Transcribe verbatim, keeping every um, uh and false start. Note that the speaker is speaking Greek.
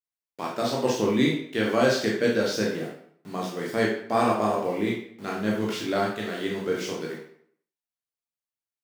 πατάς αποστολή και βάζεις και πέντε αστέρια. Μας βοηθάει πάρα πάρα πολύ να ανέβουμε ψηλά και να γίνουμε περισσότεροι.